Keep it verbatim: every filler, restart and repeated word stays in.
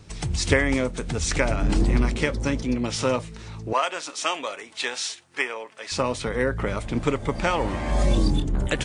staring up at the sky, and I kept thinking to myself, why doesn't somebody just build a saucer aircraft and put a propeller on it?